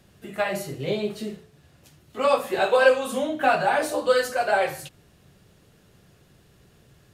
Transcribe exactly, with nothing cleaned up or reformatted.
Ficar excelente. Prof, agora eu uso um cadarço ou dois cadarços?